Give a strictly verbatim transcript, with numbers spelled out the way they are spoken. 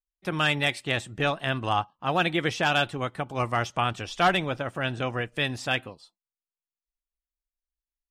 To my next guest, Bill Embla, I want to give a shout out to a couple of our sponsors, starting with our friends over at Finn Cycles.